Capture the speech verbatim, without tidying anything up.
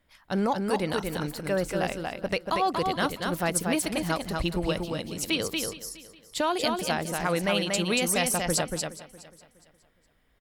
are not, are not good enough, good enough for them to go it alone, alone, but they, but they are good enough to provide significant help to people working in these fields. Charlie emphasises how we may need to reassess our presumptions.